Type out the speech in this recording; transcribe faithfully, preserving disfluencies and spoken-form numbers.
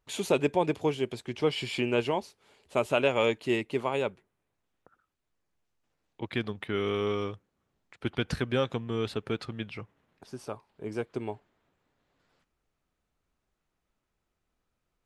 Ça, ça dépend des projets, parce que tu vois, je suis chez une agence, c'est un salaire euh, qui est, qui est variable. Ok, donc euh, tu peux te mettre très bien comme euh, ça peut être mid, genre. C'est ça, exactement.